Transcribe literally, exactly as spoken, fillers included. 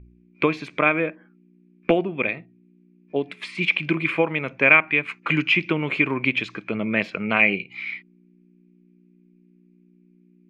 той се справя по-добре от всички други форми на терапия, включително хирургическата намеса, най-